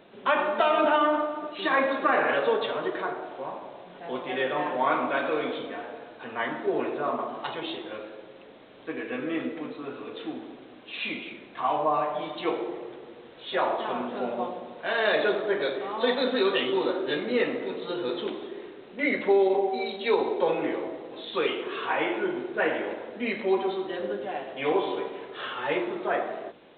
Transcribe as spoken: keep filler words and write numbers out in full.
啊，当他下一次再来的时候，抢上去看，哇，我爹爹都哇，你在这一起啊，很难过，你知道吗？啊，就写了这个人面不知何处去，桃花依旧笑春风。哎，就是这个，所以这是有典故的。人面不知何处，绿波依旧东流，水还是在流。绿波就是流水，还是在